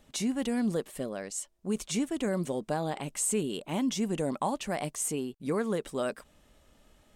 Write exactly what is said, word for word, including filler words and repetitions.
Juvederm lip fillers. With Juvederm Volbella X C and Juvederm Ultra X C, your lip look